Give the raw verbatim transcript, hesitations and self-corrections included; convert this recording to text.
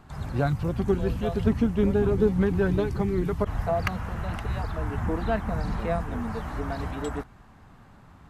Yani protokol resmiyete döküldüğünde herhalde medyayla, kamuoyuyla... Sağdan soldan şey yapmayınca, soru derken hani şey anlamında bizim hani birebir...